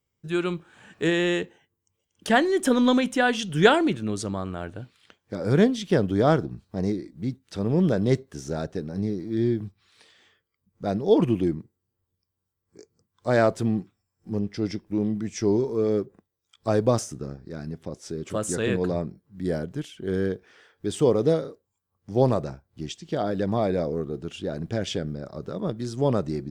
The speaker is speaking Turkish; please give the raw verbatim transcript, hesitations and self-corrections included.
Diyorum, eee, kendini tanımlama ihtiyacı duyar mıydın o zamanlarda? Ya öğrenciyken duyardım. Hani bir tanımım da netti zaten. Hani e, ben Orduluyum. Hayatımın, çocukluğum birçoğu e, Aybastı'da, yani Fatsa'ya çok Fatsa'ya yakın yakın. olan bir yerdir. E, ve sonra da Vona'da geçti ki ailem hala oradadır. Yani Perşembe adı ama biz Vona diye